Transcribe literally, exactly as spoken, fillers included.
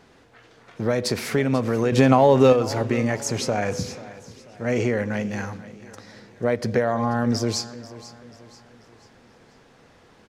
The right to freedom of religion, all of those are being exercised right here and right now. The right to bear arms, there's